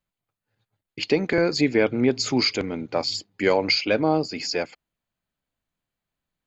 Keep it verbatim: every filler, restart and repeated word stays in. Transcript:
Ich denke, Sie werden mir zustimmen, dass Björn Schlemmer sich sehr